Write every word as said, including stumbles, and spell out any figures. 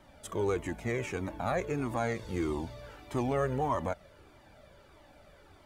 school education, I invite you to learn more about